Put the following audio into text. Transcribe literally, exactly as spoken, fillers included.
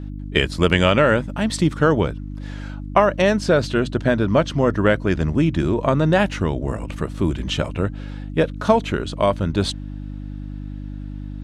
It's Living on Earth. I'm Steve Curwood. Our ancestors depended much more directly than we do on the natural world for food and shelter, yet cultures often dis-